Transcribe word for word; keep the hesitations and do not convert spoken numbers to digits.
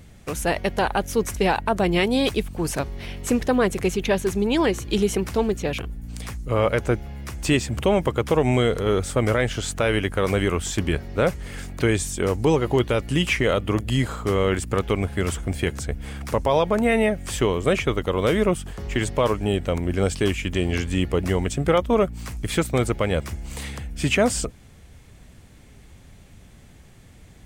Это отсутствие обоняния и вкусов. Симптоматика сейчас изменилась или симптомы те же? Это те симптомы, по которым мы с вами раньше ставили коронавирус себе, да? То есть было какое-то отличие от других респираторных вирусных инфекций. Попало обоняние, все, значит, это коронавирус. Через пару дней там, или на следующий день жди подъема температуры, и все становится понятно. Сейчас